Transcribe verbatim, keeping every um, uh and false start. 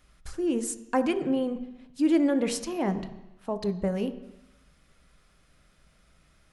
Please, I didn't mean... You didn't understand, faltered Billy.